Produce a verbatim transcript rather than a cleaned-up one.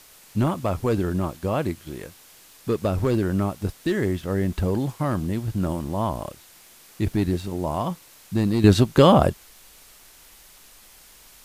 not by whether or not God exists, but by whether or not the theories are in total harmony with known laws. If it is a law, then it is of God.